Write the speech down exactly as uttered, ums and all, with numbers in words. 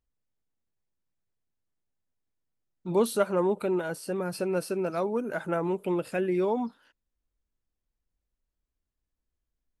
بص، احنا ممكن نقسمها سنة سنة. الأول احنا ممكن نخلي يوم.